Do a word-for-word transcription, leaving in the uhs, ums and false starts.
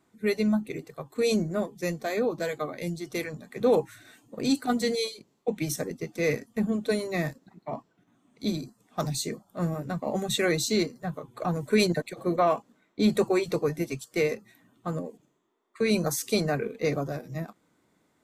フレディ・マーキュリーっていうか、クイーンの全体を誰かが演じてるんだけど、いい感じにコピーされてて、で、本当にね、なんか、いい話よ。うん、なんか面白いし、なんか、あの、クイーンの曲が、いいとこいいとこで出てきて、あの、クイーンが好きになる映画だよね。